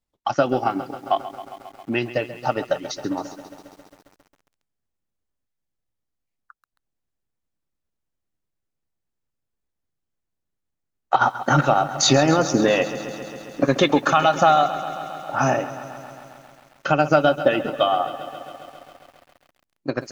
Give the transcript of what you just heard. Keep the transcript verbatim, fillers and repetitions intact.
朝ごはんとか、明太子食べたりしてます。あ、なんか違いますね。なんか結構辛さ、はい。辛さだったりとか、なんか